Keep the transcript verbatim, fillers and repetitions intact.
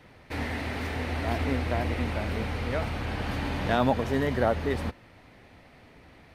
Kain, kain, kain. Yo. Yamo ko sini gratis.